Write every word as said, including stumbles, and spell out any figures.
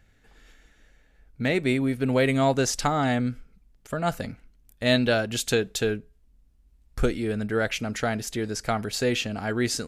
maybe we've been waiting all this time for nothing. And uh, just to, to put you in the direction I'm trying to steer this conversation, I recently